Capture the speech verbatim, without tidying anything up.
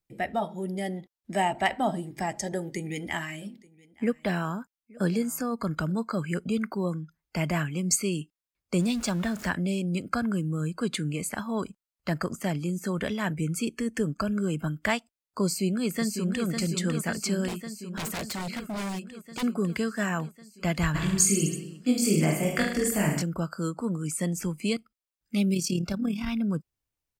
bãi bỏ hôn nhân và bãi bỏ hình phạt cho đồng tính luyến ái. Lúc đó, ở Liên Xô còn có một khẩu hiệu điên cuồng, đả đảo liêm sỉ. Để nhanh chóng đào tạo nên những con người mới của chủ nghĩa xã hội, Đảng Cộng sản Liên Xô đã làm biến dị tư tưởng con người bằng cách cổ suý người dân xuống đường trần truồng dạo chơi, họ dạo chơi khắp nơi, điên cuồng kêu gào, đả đảo liêm sỉ. Liêm sỉ là giai cấp tư sản trong quá khứ của người dân Xô Viết. Ngày mười chín tháng mười hai năm một